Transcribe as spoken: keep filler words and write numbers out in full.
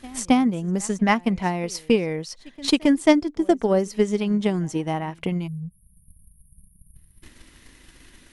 Standing Missus McIntyre's fears, she consented to the boys visiting Jonesy that afternoon.